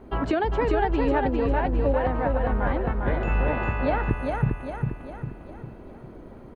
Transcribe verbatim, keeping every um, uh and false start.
Do you want to try whatever you have in your bag or whatever I have in mine? Yeah, yeah, yeah, yeah.